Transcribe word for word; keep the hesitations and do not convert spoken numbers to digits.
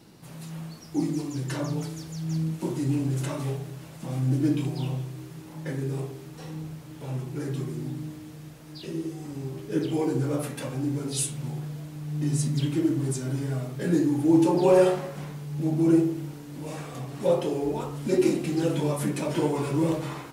Oui, non, de cabo, pour tenir de cabo, par le bébé de moi, elle est là, par le blé de l'eau. Et elle bon, elle n'a pas fait cavani dans le sous. Et c'est vrai que mes besoins, elle est au beau temps, moi, mon bonnet, what, what, les quelqu'un qui n'a pas fait quatre ans,